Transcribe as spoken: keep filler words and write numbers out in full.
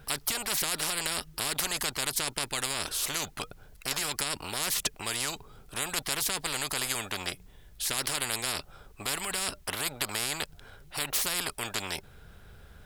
అత్యంత సాధారణ ఆధునిక తెరచాప పడవ స్లూప్. ఇది ఒక మాస్ట్ మరియు రెండు తెరచాపలను కలిగి ఉంటుంది. సాధారణంగా బెర్ముడా రిగ్డ్ మెయిన్ హెడ్ సైల్ ఉంటుంది.